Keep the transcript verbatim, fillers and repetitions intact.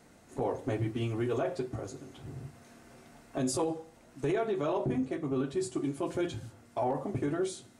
Fourth, maybe being re-elected president. And so they are developing capabilities to infiltrate our computers